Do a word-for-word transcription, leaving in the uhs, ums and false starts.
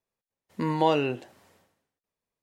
moll